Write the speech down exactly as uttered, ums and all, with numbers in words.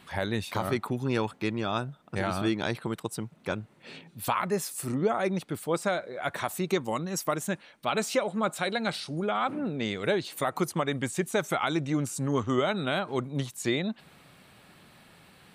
Herrlich. Kaffeekuchen ja, ja auch genial. Also ja. deswegen, eigentlich komme ich trotzdem gern. War das früher eigentlich, bevor es ein Kaffee gewonnen ist, war das, eine, war das hier auch mal zeitlanger Schuhladen? Nee, oder? Ich frage kurz mal den Besitzer für alle, die uns nur hören, ne, und nicht sehen.